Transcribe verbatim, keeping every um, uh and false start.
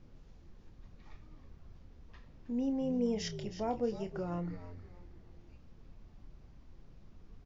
мимимишки баба яга